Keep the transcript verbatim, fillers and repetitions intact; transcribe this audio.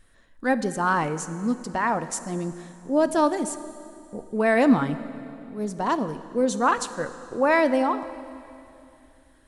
rubbed his eyes, and looked about, exclaiming, "What's all this? Where am I? Where's Baddeley? Where's Rochfort? Where are they all?"